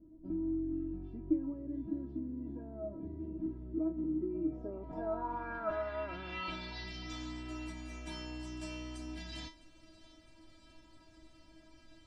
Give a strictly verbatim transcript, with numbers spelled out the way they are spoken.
She can't wait until she's out. Life can be so tough.